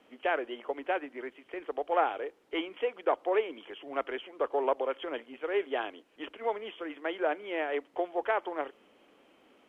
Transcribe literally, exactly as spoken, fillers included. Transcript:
militare dei comitati di resistenza popolare e in seguito a polemiche su una presunta collaborazione agli israeliani, il primo ministro Ismail Haniyeh ha convocato una